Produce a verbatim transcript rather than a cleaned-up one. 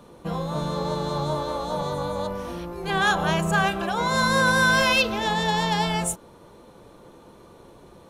Now as I'm glorious.